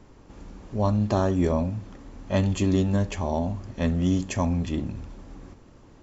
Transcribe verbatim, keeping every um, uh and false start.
Wang Dayuan Angelina Choy and Wee Chong Jin